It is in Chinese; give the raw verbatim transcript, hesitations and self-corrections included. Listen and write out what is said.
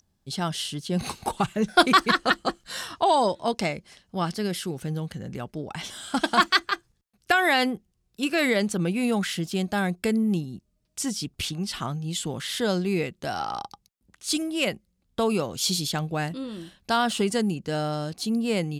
像时间管理哦、oh, OK 哇，这个十五分钟可能聊不完当然一个人怎么运用时间，当然跟你自己平常你所涉猎的经验都有息息相关。嗯，当然随着你的经验，你